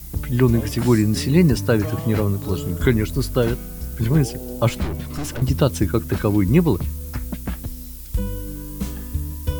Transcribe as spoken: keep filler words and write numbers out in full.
определенные категории населения ставят их неравное положение? Конечно, ставят. Понимаете? А что? Агитации как таковой не было?